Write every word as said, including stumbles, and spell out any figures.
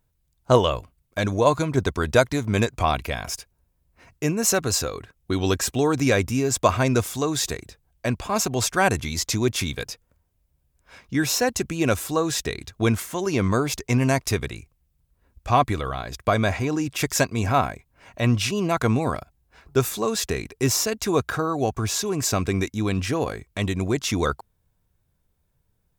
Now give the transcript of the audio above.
Hello, and welcome to the Productive Minute Podcast. In this episode, we will explore the ideas behind the flow state and possible strategies to achieve it. You're said to be in a flow state when fully immersed in an activity. Popularized by Mihaly Csikszentmihalyi and Gene Nakamura, the flow state is said to occur while pursuing something that you enjoy and in which you are